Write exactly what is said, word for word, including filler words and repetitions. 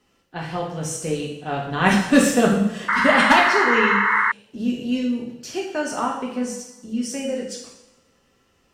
a helpless state of nihilism. Actually, you you tick those off because you say that it's